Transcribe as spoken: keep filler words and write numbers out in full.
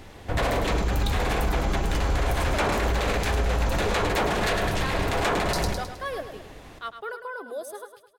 ଡକାୟତି? ଆପଣ କ'ଣ ମୋ ସହ